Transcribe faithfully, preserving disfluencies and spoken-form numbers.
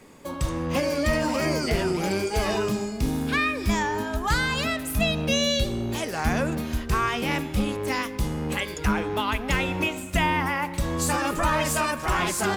Hello, hello, hello. Hello, I am Cindy. Hello, I am Peter. Hello, my name is Zach. Surprise, surprise, surprise.